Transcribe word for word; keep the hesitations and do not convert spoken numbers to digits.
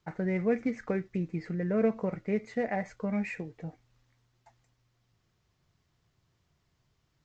Il dato dei volti scolpiti sulle loro cortecce è sconosciuto.